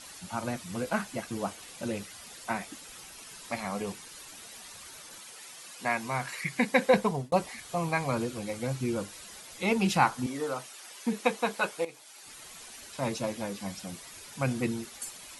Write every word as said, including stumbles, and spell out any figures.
ภาคแรกผมก็เลยอ่ะอยากดูอ่ะก็เลยอ่ะไปหามาดูนานมาก ผมก็ต้องนั่งระลึกเหมือนกันก็คือแบบเอ๊ะมีฉากนี้ด้วยเหรอ ใช่ใช่ใช่ใช่ใช่มันเป็น